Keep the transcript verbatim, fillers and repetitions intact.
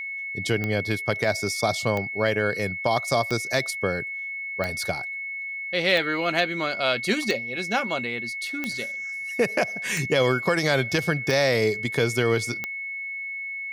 And joining me on today's podcast is slash film writer and box office expert, Ryan Scott. Hey, hey, everyone. Happy Mo- uh, Tuesday. It is not Monday. It is Tuesday. Yeah, we're recording on a different day because there was